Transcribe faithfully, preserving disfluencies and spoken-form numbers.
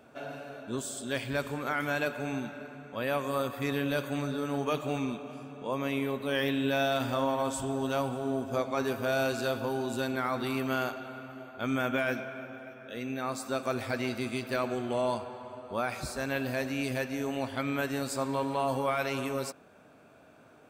يصلح لكم أعمالكم ويغفر لكم ذنوبكم، ومن يطع الله ورسوله فقد فاز فوزا عظيما. أما بعد، فإن أصدق الحديث كتاب الله، وأحسن الهدي هدي محمد صلى الله عليه وسلم،